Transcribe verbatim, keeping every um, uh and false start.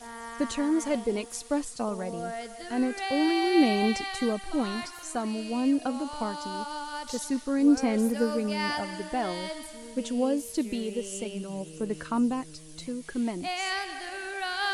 The terms had been expressed already, and it only remained to appoint some one of the party to superintend the ringing of the bell, which was to be the signal for the combat to commence.